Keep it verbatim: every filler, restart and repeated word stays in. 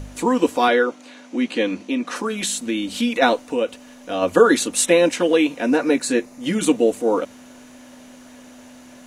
through the fire, we can increase the heat output uh, very substantially, and that makes it usable for